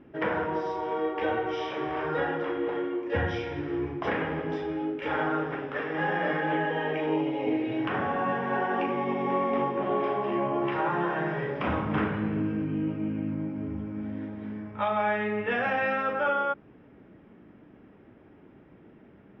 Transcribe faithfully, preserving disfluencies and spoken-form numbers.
I never